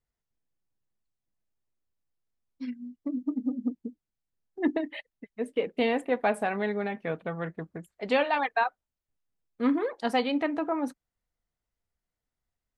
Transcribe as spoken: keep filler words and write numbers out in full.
Es que tienes que pasarme alguna que otra porque pues yo la verdad, ujú, o sea, yo intento como